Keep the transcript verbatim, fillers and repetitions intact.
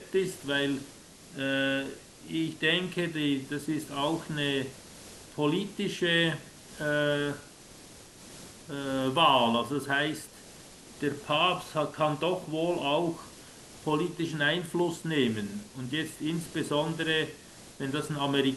ist, weil äh, ich denke, die, das ist auch eine politische äh, äh, Wahl. Also das heißt, der Papst hat, kann doch wohl auch politischen Einfluss nehmen. Und jetzt insbesondere, wenn das ein Amerikaner